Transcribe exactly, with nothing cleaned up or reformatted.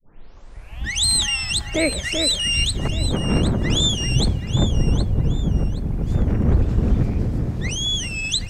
There he is, there he is. There he is.